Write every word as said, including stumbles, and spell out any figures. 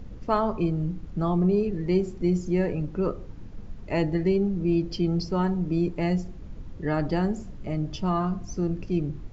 found in nominee list this year include Adelene Wee Chin Suan, B S Rajhans and Chua Soo Khim